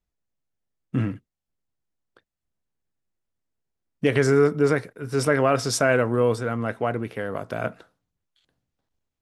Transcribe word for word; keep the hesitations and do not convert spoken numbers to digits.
Mhm. Yeah, because there's, there's like there's like a lot of societal rules that I'm like, why do we care about that?